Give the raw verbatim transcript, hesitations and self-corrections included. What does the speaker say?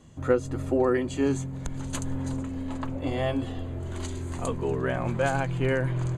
Press to four inches, and I'll go around back here.